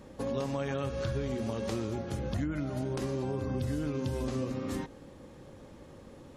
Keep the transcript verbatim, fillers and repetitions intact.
Atlamaya kıymadı, gül vurur, gül vurur.